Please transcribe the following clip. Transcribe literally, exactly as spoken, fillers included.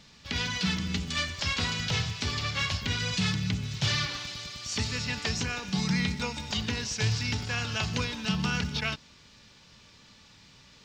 Si te sientes aburrido y necesitas la buena marcha,